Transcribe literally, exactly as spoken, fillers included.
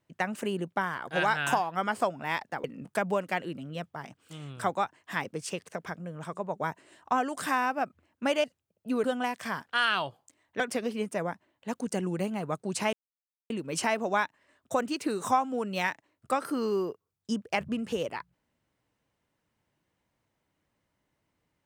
ติดตั้งฟรีหรือเปล่าเพราะว่าของเอามาส่งแล้วแต่กระบวนการอื่นอย่างเงียบไปเขาก็หายไปเช็คสักพักนึงแล้วเขาก็บอกว่าอ๋อลูกค้าแบบไม่ได้อยู่เครื่องแรกค่ะอ้าวแล้วฉันก็คิดในใจว่าแล้วกูจะรู้ได้ไงว่ากูใช่หรือไม่ใช่เพราะว่าคนที่ถือข้อมูลเนี้ยก็คืออีแอดมินเพจอะ